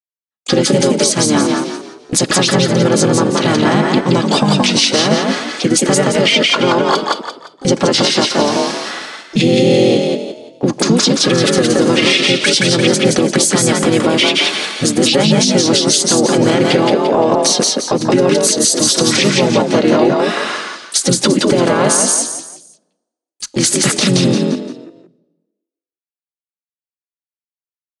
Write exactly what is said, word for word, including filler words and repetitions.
które do opisania. Za każdym razem mam tremę i ona kończy się, kiedy stawiam pierwszy krok i zapala się światło. I uczucie, które mi wtedy towarzyszy, przysięgam, jest nie do opisania, ponieważ zderzenie się właśnie z tą energią od odbiorcy, z tą, z tą żywą materią, z tym tu i teraz, jest takim